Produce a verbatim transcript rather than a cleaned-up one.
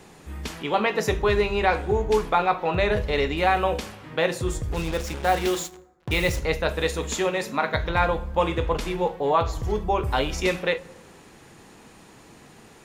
Igualmente se pueden ir a Google, van a poner Herediano versus Universitarios. Tienes estas tres opciones: Marca Claro, Polideportivo o Axe Fútbol. Ahí siempre